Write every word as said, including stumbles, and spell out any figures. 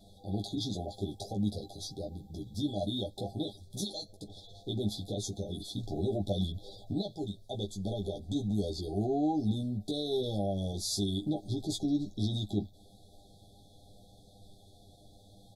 En Autriche, ils ont marqué les trois buts avec le super but de Di Maria, corner direct. Et Benfica se qualifie pour l'Europa League. Napoli a battu Braga deux buts à zéro. L'Inter, c'est... Non, qu'est-ce que j'ai dit? J'ai dit que...